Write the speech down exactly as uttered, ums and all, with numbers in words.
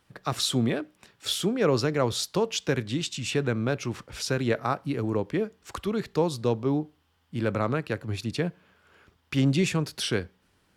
A w sumie? W sumie rozegrał sto czterdzieści siedem meczów w Serie A i Europie, w których to zdobył ile bramek, jak myślicie? pięćdziesiąt trzy.